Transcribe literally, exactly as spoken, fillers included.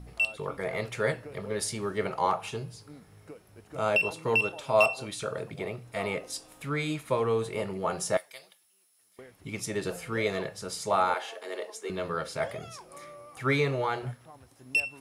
So we're going to enter it, and we're going to see we're given options. Uh, we'll scroll to the top, so we start right at the beginning, and it's three photos in one second. You can see there's a three, and then it's a slash, and then it's the number of seconds. Three in one,